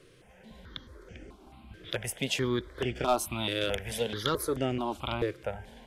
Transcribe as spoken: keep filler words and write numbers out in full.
обеспечивают прекрасную визуализацию данного проекта.